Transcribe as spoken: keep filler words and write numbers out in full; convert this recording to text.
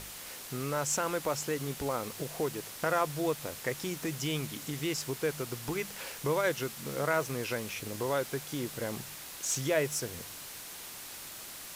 На самый последний план уходит работа, какие-то деньги и весь вот этот быт. Бывают же разные женщины, бывают такие прям с яйцами.